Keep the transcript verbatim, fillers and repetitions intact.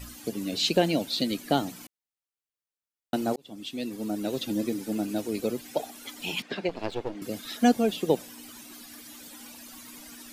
거든요. 시간이 없으니까 만나고 점심에 누구 만나고 저녁에 누구 만나고 이거를 뻑뻑하게 다 적었는데 하나도 할 수가 없고